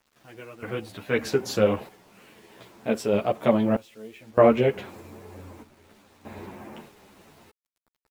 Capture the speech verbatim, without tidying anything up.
I got other hoods to fix it, so that's an upcoming restoration project.